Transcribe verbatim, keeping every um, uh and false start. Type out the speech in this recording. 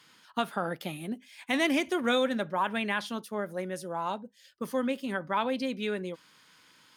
of Hurricane, and then hit the road in the Broadway national tour of Les Miserables before making her Broadway debut in the